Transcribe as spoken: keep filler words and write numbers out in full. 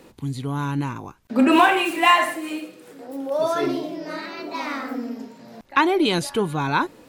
maphunziro a anawa. Good morning class. Good morning madam. Anelia Stovala